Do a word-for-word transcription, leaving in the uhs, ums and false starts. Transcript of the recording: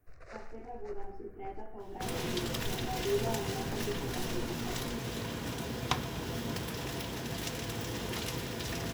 Va ser rebuda amb sorpresa pel gran amic, envaïda en una participació.